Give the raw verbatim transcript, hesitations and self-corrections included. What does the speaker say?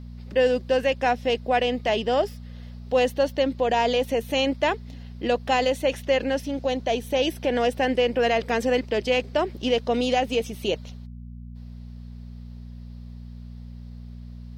Productos de café cuarenta y dos, puestos temporales sesenta, locales externos cincuenta y seis que no están dentro del alcance del proyecto y de comidas diecisiete.